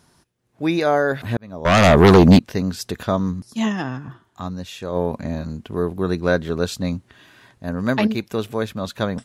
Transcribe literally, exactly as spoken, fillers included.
We are having a lot of really neat things to come yeah. on this show, and we're really glad you're listening. And remember, I... keep those voicemails coming.